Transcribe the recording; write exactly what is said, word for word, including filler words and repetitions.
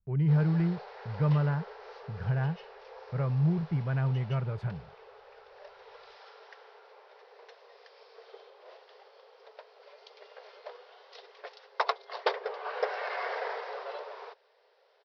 उनीहरूले गमला, घडा र मूर्ति बनाउने गर्दछन्।